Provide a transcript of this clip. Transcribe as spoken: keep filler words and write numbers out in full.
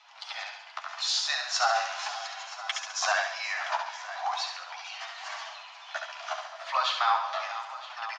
Sit inside, sit inside here. Of course, it'll be flush mouth, you know,